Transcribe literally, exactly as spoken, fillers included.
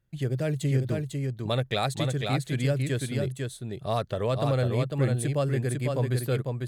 ఎగతాళి చెయ్యొద్దు. మన క్లాస్ టీచర్కి ఫిర్యాదు చేస్తుంది. ఆ తర్వాత మనల్ని ప్రిన్సిపాల్ దగ్గరికి పంపిస్తారు.